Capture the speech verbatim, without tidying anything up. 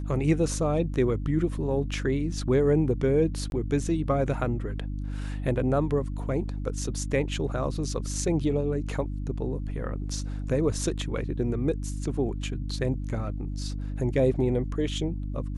On either side there were beautiful old trees, wherein the birds were busy by the hundred, and a number of quaint but substantial houses of singularly comfortable appearance. They were situated in the midst of orchards and gardens, and gave me an impression of